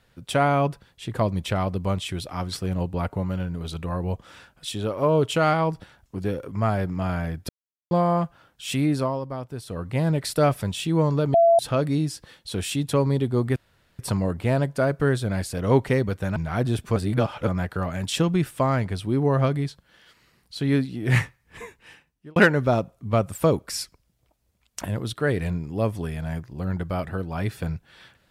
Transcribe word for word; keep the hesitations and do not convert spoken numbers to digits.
the child. She called me child a bunch. She was obviously an old black woman, and it was adorable. She's like, oh, child, with the, my my law. She's all about this organic stuff, and she won't let me use Huggies. So she told me to go get some organic diapers, and I said okay. But then I just put ego on that girl, and she'll be fine because we wore Huggies. So you you, you learn about about the folks, and it was great and lovely. And I learned about her life and